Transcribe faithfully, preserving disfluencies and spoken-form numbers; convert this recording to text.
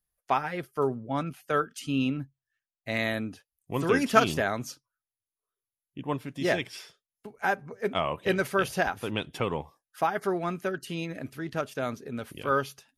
five for one thirteen and three touchdowns. He'd one fifty-six. Yeah. At, in, oh, okay. In the first yeah. half. I meant total. Five for one thirteen and three touchdowns in the yeah. first